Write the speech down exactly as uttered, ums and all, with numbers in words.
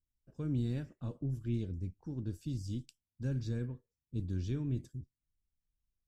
C'est la première à ouvrir des cours de physique, d'algèbre et de géométrie.